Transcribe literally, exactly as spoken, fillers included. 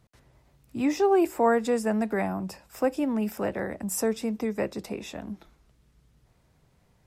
Usually forages in the ground, flicking leaf litter and searching through vegetation.